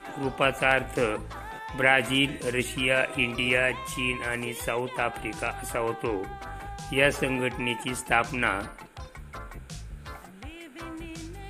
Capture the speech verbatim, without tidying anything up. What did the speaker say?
रूपाचा अर्थ Brazil, Russia, India, चीन आणि south Africa असा होतो. या संघटनेची स्थापना